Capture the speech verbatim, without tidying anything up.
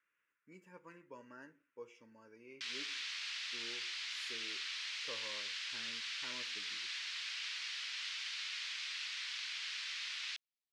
می توانی با من با شماره یک دو سه چهار پنج تماس بگیرید.